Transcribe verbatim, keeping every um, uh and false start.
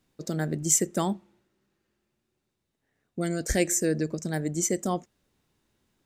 quand on avait dix-sept ans, ou à notre ex de quand on avait dix-sept ans.